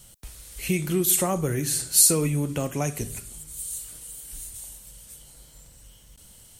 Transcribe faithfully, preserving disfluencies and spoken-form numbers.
He grew strawberries so you would not like it.